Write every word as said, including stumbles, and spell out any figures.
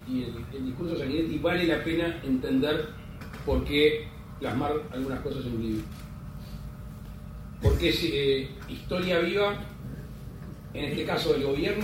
y el, el discurso de Sanguinetti vale la pena entender por qué plasmar algunas cosas en un libro. Porque es eh, historia viva, en este caso del gobierno,